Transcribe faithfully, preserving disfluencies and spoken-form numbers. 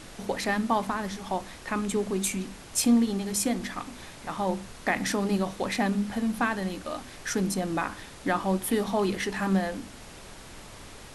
火山爆发的时候，他们就会去亲历那个现场，然后感受那个火山喷发的那个瞬间吧。然后最后也是他们